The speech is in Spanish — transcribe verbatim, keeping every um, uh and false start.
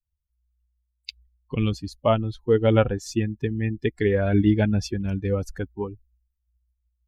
Con los hispanos juega la recientemente creada Liga Nacional de Básquetbol.